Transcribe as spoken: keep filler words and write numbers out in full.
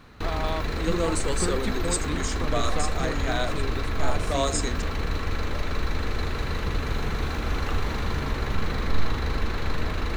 Um, You'll notice also in the distribution box I have uh, Gaussian.